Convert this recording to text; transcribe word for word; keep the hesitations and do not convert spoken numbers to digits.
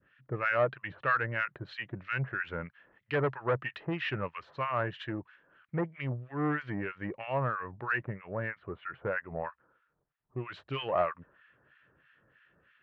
that I ought to be starting out to seek adventures and get up a reputation of a size to make me worthy of the honor of breaking a lance with Sir Sagamore, who is still out